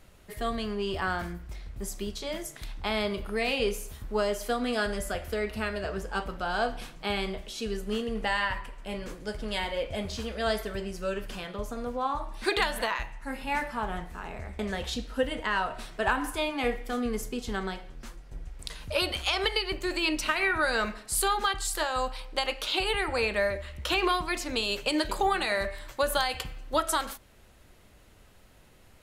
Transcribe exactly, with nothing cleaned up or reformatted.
Filming the um, the speeches, and Grace was filming on this like third camera that was up above, and she was leaning back and looking at it, and she didn't realize there were these votive candles on the wall. Who does her, that? Her hair caught on fire, and like she put it out, but I'm standing there filming the speech, and I'm like, it emanated through the entire room, so much so that a cater waiter came over to me in the corner, was like, what's on